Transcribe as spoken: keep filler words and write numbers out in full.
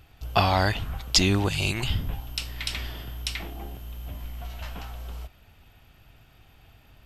are doing